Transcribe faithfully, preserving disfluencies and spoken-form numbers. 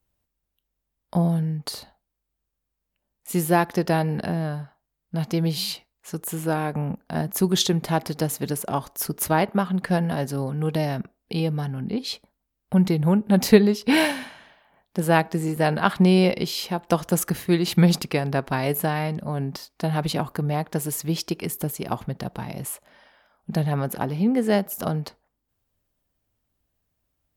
Und sie sagte dann, äh, nachdem ich sozusagen äh, zugestimmt hatte, dass wir das auch zu zweit machen können, also nur der Ehemann und ich und den Hund natürlich, da sagte sie dann, ach nee, ich habe doch das Gefühl, ich möchte gern dabei sein. Und dann habe ich auch gemerkt, dass es wichtig ist, dass sie auch mit dabei ist. Und dann haben wir uns alle hingesetzt und